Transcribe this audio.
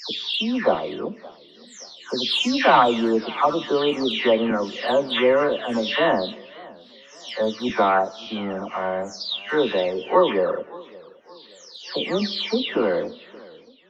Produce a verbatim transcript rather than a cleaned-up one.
the p-value. So the p-value is the probability of getting a, as rare an event as we got in our survey or rare. So in particular,